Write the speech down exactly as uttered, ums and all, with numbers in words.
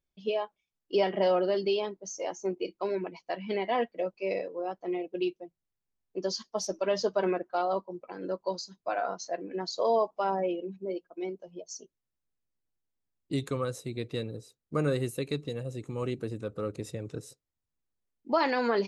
alergia y alrededor del día empecé a sentir como malestar general, creo que voy a tener gripe. Entonces pasé por el supermercado comprando cosas para hacerme una sopa y unos medicamentos y así. ¿Y cómo así que tienes? Bueno, dijiste que tienes así como gripecita, pero ¿qué sientes? Bueno, malestar